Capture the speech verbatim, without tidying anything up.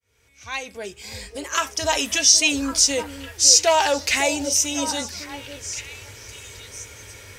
Highbury. Then after that, he just seemed to start okay in the season.